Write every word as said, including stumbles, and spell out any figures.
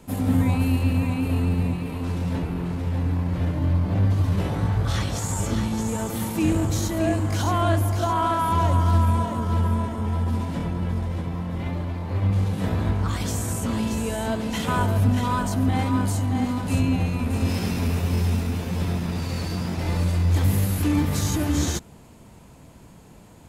I see a future caused by you. I see a path not meant to be. The future.